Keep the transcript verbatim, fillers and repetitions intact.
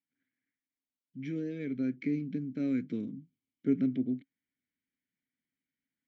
Yo de verdad que he intentado de todo, pero tampoco